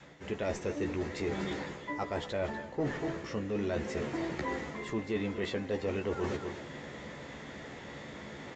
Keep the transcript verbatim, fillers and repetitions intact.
সূর্যটা আস্তে আস্তে ডুবছে, আকাশটা খুব খুব সুন্দর লাগছে, সূর্যের ইমপ্রেশনটা জলের ওপর